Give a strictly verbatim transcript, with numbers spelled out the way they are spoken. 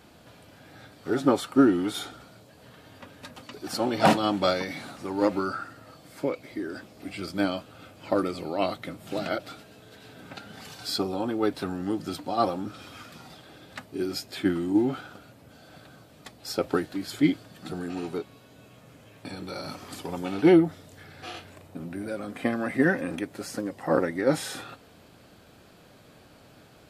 There's no screws. It's only held on by the rubber foot here, which is now hard as a rock and flat. So the only way to remove this bottom is to separate these feet to remove it. And uh, that's what I'm going to do. I'm going to do that on camera here and get this thing apart, I guess.